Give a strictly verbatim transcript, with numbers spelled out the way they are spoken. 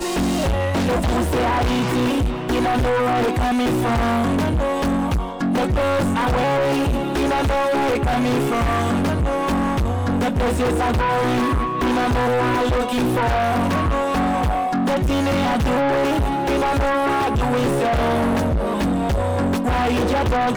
If you say I eat it, you don't know where it coming from. The clothes I wear it, you don't know where it coming from. The places I'm going, you don't know what I'm looking for. The thing that I do it, you don't know what I do it so. Why you just talk